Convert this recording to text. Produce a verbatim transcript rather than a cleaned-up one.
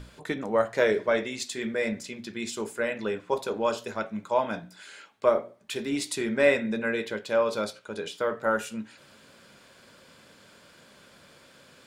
Couldn't work out why these two men seemed to be so friendly and what it was they had in common. But to these two men, the narrator tells us, because it's third person,